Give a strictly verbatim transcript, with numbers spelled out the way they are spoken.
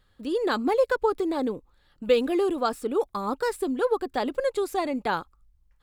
The నమ్మలేకపోతున్నాను! బెంగళూరు వాసులు ఆకాశంలో ఒక తలుపును చూశారంట!